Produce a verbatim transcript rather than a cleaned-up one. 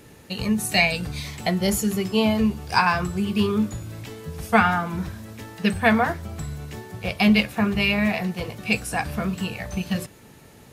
and say, and this is again um, leading from the primer. It ended from there and then it picks up from here because